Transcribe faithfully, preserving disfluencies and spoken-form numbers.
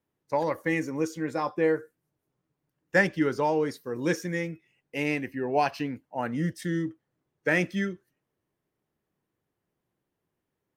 To all our fans and listeners out there, thank you as always for listening. And if you're watching on YouTube, thank you.